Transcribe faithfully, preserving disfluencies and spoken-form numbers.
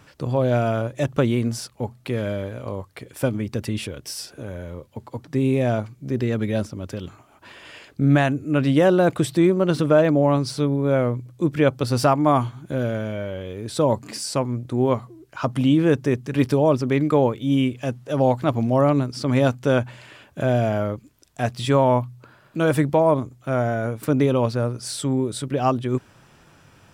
Då har jag ett par jeans och, och fem vita t-shirts. Och, och det, är, det är det jag begränsar mig till. Men när det gäller kostymerna så varje morgon så upprepar sig samma eh, sak som då har blivit ett ritual som ingår i att vakna på morgonen som heter eh, att jag, när jag fick barn eh, för en del år sedan så, så blev allt upp.